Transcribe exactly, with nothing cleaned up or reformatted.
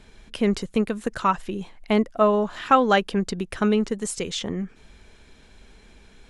him to think of the coffee, and oh, how like him to be coming to the station.